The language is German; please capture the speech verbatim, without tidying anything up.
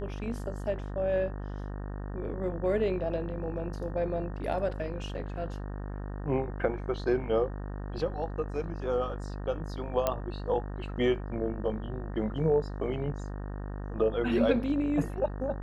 so schießt, das ist halt voll rewarding dann in dem Moment so, weil man die Arbeit reingesteckt hat. Hm, kann ich verstehen, ja. Ich habe auch tatsächlich, äh, als ich ganz jung war, habe ich auch gespielt in den Bambin- Bambinos, Bambinis. Und dann irgendwie ein... Bambinis!